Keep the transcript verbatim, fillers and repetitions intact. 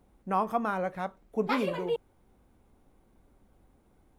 น้องเข้ามาแล้วครับคุณผู้หญิงดู